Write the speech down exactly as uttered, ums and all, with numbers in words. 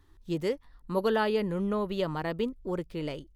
இது முகலாய நுண்ணோவிய மரபின் ஒரு கிளை.